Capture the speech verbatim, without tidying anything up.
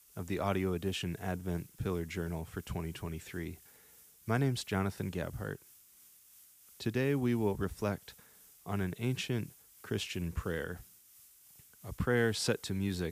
of the Audio Edition Advent Pillar Journal for twenty twenty-three. My name's Jonathan Gabhart. Today we will reflect on an ancient Christian prayer, a prayer set to music